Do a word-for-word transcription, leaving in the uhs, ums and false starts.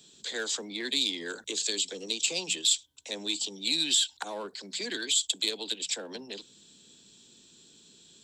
compare from year to year if there's been any changes. And we can use our computers to be able to determine